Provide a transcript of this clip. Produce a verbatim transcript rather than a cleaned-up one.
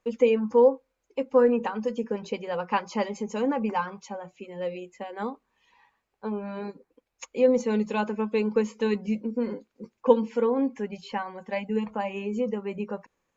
il tempo e poi ogni tanto ti concedi la vacanza, cioè nel senso è una bilancia alla fine la vita, no? Mm, io mi sono ritrovata proprio in questo di- confronto, diciamo, tra i due paesi dove dico